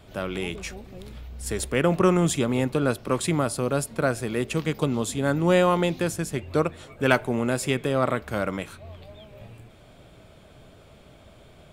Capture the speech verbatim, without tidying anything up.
lamentable hecho. Se espera un pronunciamiento en las próximas horas tras el hecho que conmociona nuevamente a este sector de la Comuna siete de Barrancabermeja.